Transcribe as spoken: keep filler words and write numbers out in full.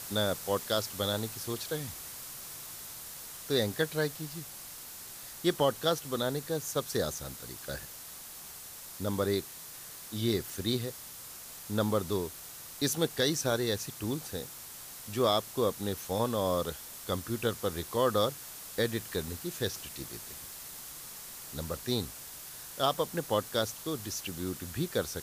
اپنا pod cost بنانے کی سوچ رہے ہیں تو اینکر ٹرائی کیجیے. یہ پوڈ کاسٹ بنانے کا سب سے آسان طریقہ ہے. نمبر ایک، یہ فری ہے. نمبر دو، اس میں کئی سارے ایسے ٹولز ہیں جو آپ کو اپنے فون اور کمپیوٹر پر ریکارڈ اور ایڈٹ کرنے کی فیسلٹی دیتے ہیں. نمبر تین، آپ اپنے پوڈ کاسٹ کو ڈسٹریبیوٹ بھی کر سکتے